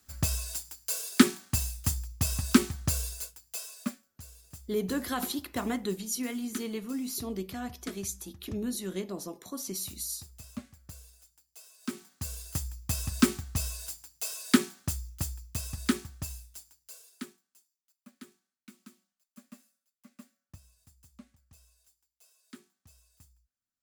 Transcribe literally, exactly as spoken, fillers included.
Les deux graphiques permettent de visualiser l'évolution des caractéristiques mesurées dans un processus.